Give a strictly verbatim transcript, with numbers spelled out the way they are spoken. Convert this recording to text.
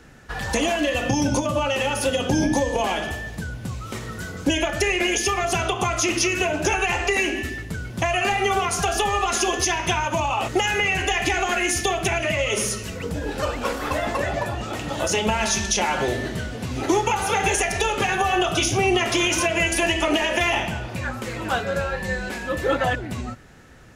Te jönnél a bunkóba, lenni azt, hogy a bunkó vagy. Még a tévé sorozatokat sincs időn követni, erre lenyomaszt az olvasótságával. Nem érdekel Arisztotelész. Az egy másik csávó. Hú, bassz meg, ezek többen vannak, és mindenki észrevégződik a neve.